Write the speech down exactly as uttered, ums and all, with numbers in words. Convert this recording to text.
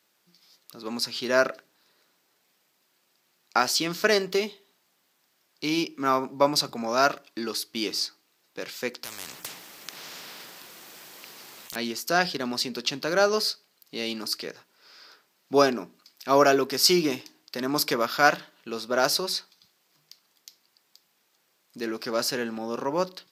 Nos vamos a girar hacia enfrente y vamos a acomodar los pies perfectamente. Ahí está, giramos ciento ochenta grados y ahí nos queda. Bueno, ahora lo que sigue, tenemos que bajar los brazos de lo que va a ser el modo robot.